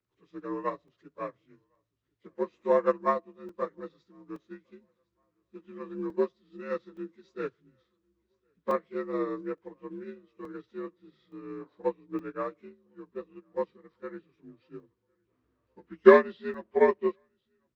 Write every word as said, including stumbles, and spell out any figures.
αυτός έκανε λάθος και υπάρχει και πώς το Άγαλ Μάτων δεν υπάρχει μέσα στη βιβλιοθήκη, γιατί είναι ο δημιουργός της νέας ελληνικής τέχνης. Υπάρχει ένα, μια προτομή στο εργαστήριο της ε, Φώτος Μπελεγάκη, η οποία θα την πρόσφερε ευχαρίστως στο μουσείο. Ο Πικιώνης είναι ο πρώτος